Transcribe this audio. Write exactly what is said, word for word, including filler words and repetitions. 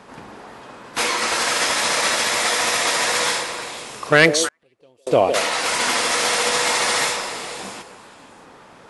Cranks, start.